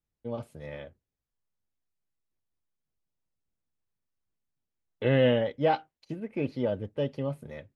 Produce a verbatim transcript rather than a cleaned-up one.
いますね。うん、いや、気づく日は絶対来ますね。